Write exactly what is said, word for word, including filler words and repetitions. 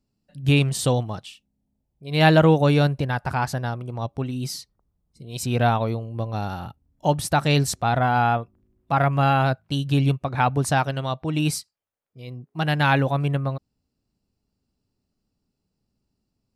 game so much. Nilalaro ko yon, tinatakasan namin yung mga police, sinisira ko yung mga obstacles para para matigil yung paghabol sa akin ng mga police. Mananalo kami ng mga